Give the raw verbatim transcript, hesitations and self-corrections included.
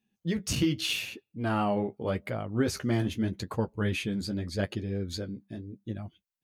you teach now like uh, risk management to corporations and executives and and you know